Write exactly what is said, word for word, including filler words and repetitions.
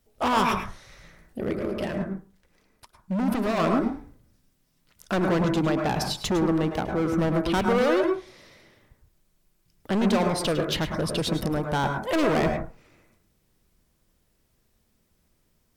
Ah, there we go again. Moving on, I'm going to do my best to eliminate that word from my vocabulary. I need to almost start a checklist or something like that. Anyway,